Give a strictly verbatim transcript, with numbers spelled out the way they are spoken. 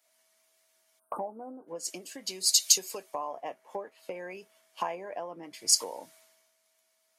Coleman was introduced to football at Port Fairy Higher Elementary School.